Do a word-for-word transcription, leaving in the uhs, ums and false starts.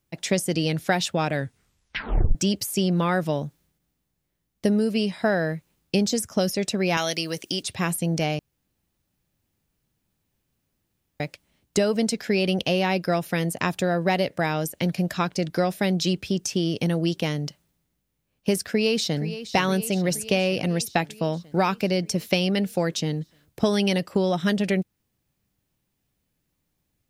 electricity and fresh water. Deep sea marvel. The movie Her inches closer to reality with each passing day. Dove into creating A I girlfriends after a Reddit browse and concocted Girlfriend G P T in a weekend. His creation, creation balancing creation, risque creation, and respectful, creation, rocketed to fame and fortune, pulling in a cool one hundred